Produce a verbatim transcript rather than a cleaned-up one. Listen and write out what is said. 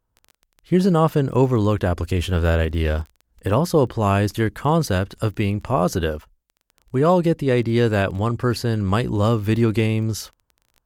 Here's an often overlooked application of that idea. It also applies to your concept of being positive. We all get the idea that one person might love video games,